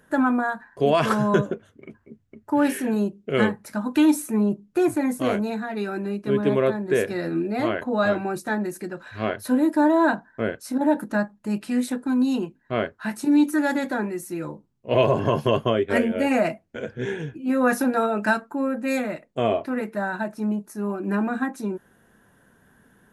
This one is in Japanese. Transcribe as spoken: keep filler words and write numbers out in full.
たまま、えっ怖っ。と、更衣室に、あ、うん。違う、保健室に行って先生はい。に針を抜いてもらっ抜いてもらったんですけて、れどもね、はい、はい、怖い思いしたんですけど、はい、それからはい、しばらく経って給食にはい。蜂蜜が出たんですよ。ああ、はい、はい、んはい。で、要はその学校でああ、取れた蜂蜜を生蜂